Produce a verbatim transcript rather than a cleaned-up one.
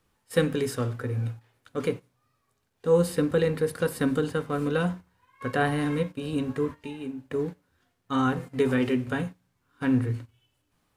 Simply solve करेंगे। Okay, तो simple interest का सिंपल सा फार्मूला पता है हमें, P into T into are divided by hundred.